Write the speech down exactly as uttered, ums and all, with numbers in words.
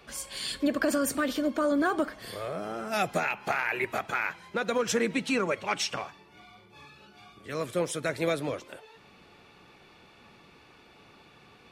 Мне показалось, Мальхин упала на бок. А, папа, ли папа. Надо больше репетировать, вот что. Дело в том, что так невозможно.